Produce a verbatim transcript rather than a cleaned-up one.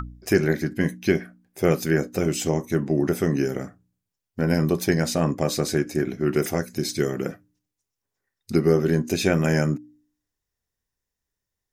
Tillräckligt mycket för att veta hur saker borde fungera, men ändå tvingas anpassa sig till hur det faktiskt gör det. Du behöver inte känna igen